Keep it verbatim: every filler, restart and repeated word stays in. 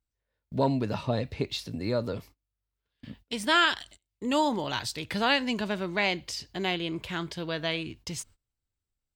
one with a higher pitch than the other. Is that normal, actually? Because I don't think I've ever read an alien encounter where they just